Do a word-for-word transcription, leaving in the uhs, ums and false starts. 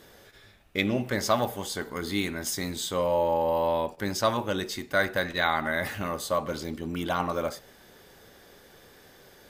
E non pensavo fosse così, nel senso, pensavo che le città italiane, non lo so, per esempio Milano della